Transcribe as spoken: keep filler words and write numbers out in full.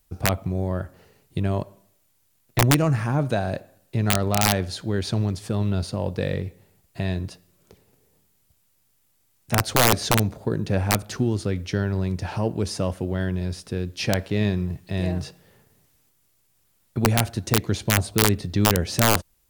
the puck more, you know, and we don't have that in our lives where someone's filmed us all day. And that's why it's so important to have tools like journaling to help with self-awareness, to check in, and yeah. we have to take responsibility to do it ourselves.